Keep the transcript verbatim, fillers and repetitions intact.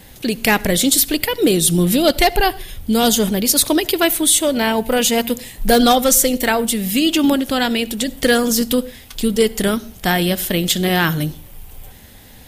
explicar para a gente, explicar mesmo, viu? Até para nós jornalistas, como é que vai funcionar o projeto da nova central de vídeo monitoramento de trânsito que o Detran está aí à frente, né, Arlen?